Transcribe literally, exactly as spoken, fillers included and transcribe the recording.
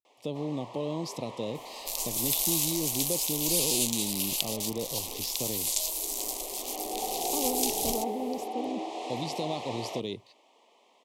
Stavou Napoleon Strateg, tak dnešní díl vůbec nebude o umění, ale bude o historii. O výstavách o historii. O výstavách o historii.